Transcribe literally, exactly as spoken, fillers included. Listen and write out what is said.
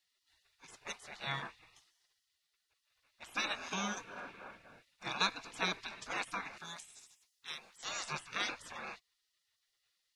These pictures here, I said it here, the eleventh chapter, twenty-second verse, and Jesus answered,